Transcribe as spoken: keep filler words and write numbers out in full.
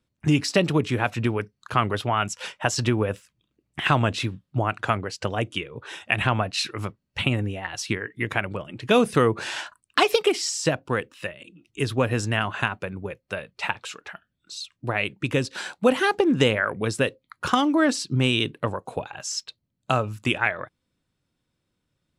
the extent to which you have to do what Congress wants has to do with how much you want Congress to like you and how much of a pain in the ass you're you're kind of willing to go through. I think a separate thing is what has now happened with the tax returns, right? Because what happened there was that Congress made a request of the I R S